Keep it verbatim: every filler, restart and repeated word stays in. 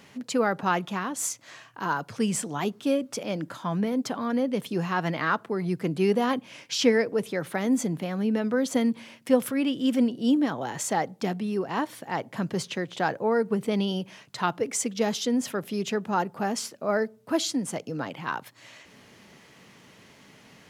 to our podcast. Uh, please like it and comment on it if you have an app where you can do that. Share it with your friends and family members, and feel free to even email us at w f at compass church dot org with any topic suggestions for future podcasts or questions that you might have.